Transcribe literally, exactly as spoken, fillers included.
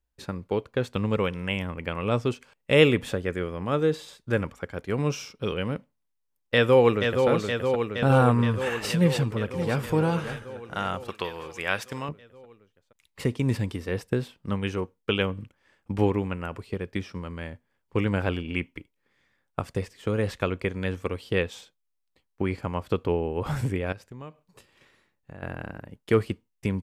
σαν podcast, το νούμερο εννέα αν δεν κάνω λάθος. Έλειψα για δύο εβδομάδες, δεν έπαθα κάτι όμως, εδώ είμαι. Εδώ όλος εδώ, όλος, εδώ, όλος, εδώ, um, εδώ, συνέβησαν πολλά και διάφορα αυτό το διάστημα. Ξεκίνησαν και οι ζέστες, νομίζω πλέον μπορούμε να αποχαιρετήσουμε με πολύ μεγάλη λύπη αυτές τις ωραίες καλοκαιρινές βροχές που είχαμε αυτό το διάστημα ε, και όχι την